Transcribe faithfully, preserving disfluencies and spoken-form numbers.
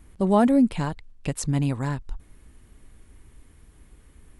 The wandering cat gets many a rap.